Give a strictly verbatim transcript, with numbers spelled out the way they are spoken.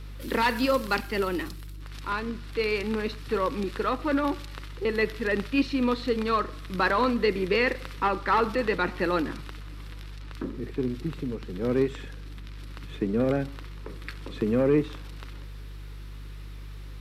Radio Barcelona. Ante nuestro micrófono, el excelentísimo señor Barón de Viver, alcalde de Barcelona. Excelentísimos señores, señora, señores,